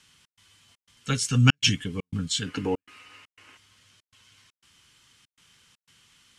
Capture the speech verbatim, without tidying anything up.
That's the magic of omens, said the boy.